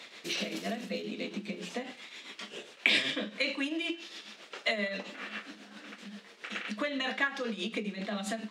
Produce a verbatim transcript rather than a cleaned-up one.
di scegliere, vedi le etichette, e quindi eh, quel mercato lì che diventava sempre